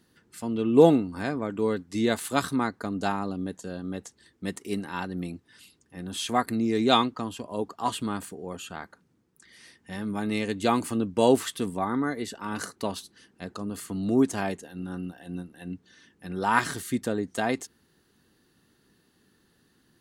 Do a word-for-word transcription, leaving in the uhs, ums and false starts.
van de long, hè, waardoor het diafragma kan dalen met, uh, met, met inademing. En een zwak nier-yang kan zo ook astma veroorzaken. En wanneer het yang van de bovenste warmer is aangetast, hè, kan de vermoeidheid en een en, en, en, en lage vitaliteit